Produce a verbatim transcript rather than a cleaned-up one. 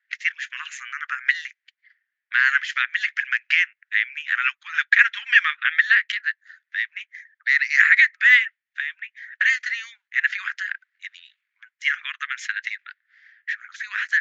كتير مش ملاحظه ان انا بعمل لك؟ ما انا مش بعمل لك بالمجان فاهمني، انا لو لو كانت امي ما بعمل لها كده فاهمني، يعني حاجه تبان فاهمني. انا تاني يوم يعني في واحده يعني دي النهارده من سنتين بقى، في واحده